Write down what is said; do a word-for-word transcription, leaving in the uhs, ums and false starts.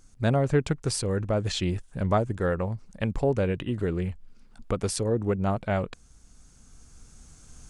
Then Arthur took the sword by the sheath and by the girdle, and pulled at it eagerly, but the sword would not out.